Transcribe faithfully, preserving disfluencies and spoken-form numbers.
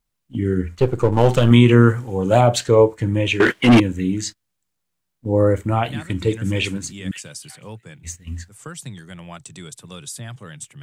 Your typical multimeter or lab scope can measure any of these. Or if not, you can take the measurements. The E X S is open. These things. The first thing you're going to want to do is to load a sampler instrument.